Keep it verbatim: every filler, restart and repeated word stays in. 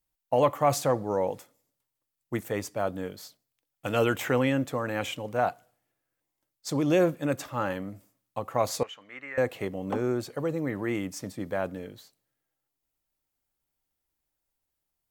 All across our world, we face bad news. Another trillion to our national debt. So we live in a time across social media, cable news, everything we read seems to be bad news.